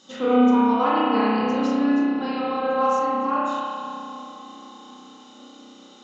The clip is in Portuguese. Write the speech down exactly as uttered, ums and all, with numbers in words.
Foram, não estava lá ninguém, então eles estiveram tipo meia hora lá sentados.